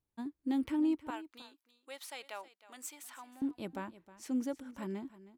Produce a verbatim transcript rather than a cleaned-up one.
नोंथांनि पार्कनि वेबसाइटआव मोनसे सावमुं एबा सुंजोब होफानो